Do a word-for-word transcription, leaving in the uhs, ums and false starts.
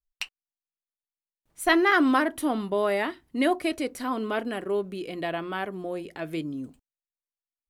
Sanam mar Tom Mboya ne oket e taon mar Nairobi e ndara mar Moi Avenue.